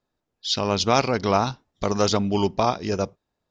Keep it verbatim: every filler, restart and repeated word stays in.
Se les va arreglar per desenvolupar i adaptar